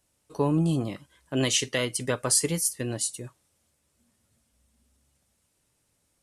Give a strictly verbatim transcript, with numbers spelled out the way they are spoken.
Какое мнение? Она считает тебя посредственностью.